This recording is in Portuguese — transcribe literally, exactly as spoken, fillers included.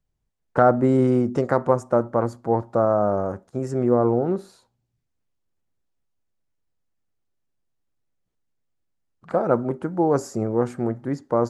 Cabe, tem capacidade para suportar quinze mil alunos. Cara, muito boa, assim. Eu gosto muito do espaço.